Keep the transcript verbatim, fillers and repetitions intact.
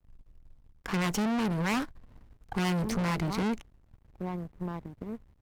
강아지 한 마리와 고양이 두 마리를 고양이 두 마리를